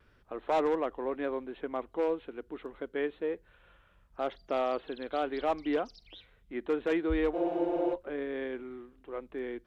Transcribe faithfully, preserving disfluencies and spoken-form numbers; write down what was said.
al faro, la colonia donde se marcó, se le puso el G P S hasta Senegal y Gambia, y entonces ahí llevó, eh, durante